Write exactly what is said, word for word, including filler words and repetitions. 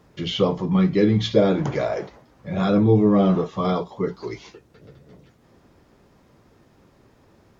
yourself with my Getting Started guide and how to move around a file quickly.